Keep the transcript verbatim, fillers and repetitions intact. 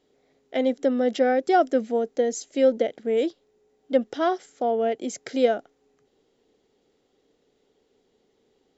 and if the majority of the voters feel that way, the path forward is clear.